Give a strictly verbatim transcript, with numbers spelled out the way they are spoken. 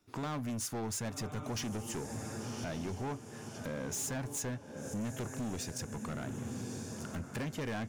Клав він свого серця також і до цього, а його е, серце не торкнулося це покарання. Третя реакція